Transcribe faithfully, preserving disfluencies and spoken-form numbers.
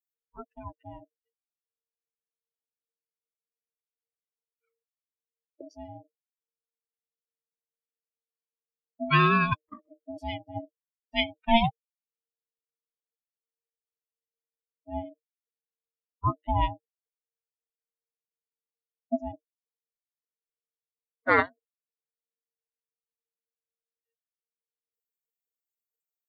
okay okay जी मैं जी जी जी जी जी okay जी हाँ